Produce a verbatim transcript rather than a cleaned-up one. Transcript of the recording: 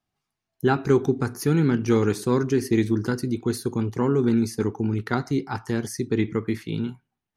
La preoccupazione maggiore sorge se i risultati di questo controllo venissero comunicati a terzi per i propri fini.